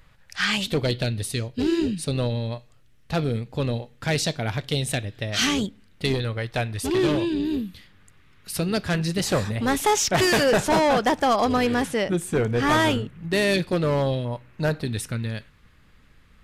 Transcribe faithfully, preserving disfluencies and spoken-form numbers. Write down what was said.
人がいたんですよ。はい、その多分この会社から派遣されて、はい、っていうのがいたんですけど、うんうん、そんな感じでしょうね。まさしくそうだと思います。ですよね。はい、でこのなんていうんですかね、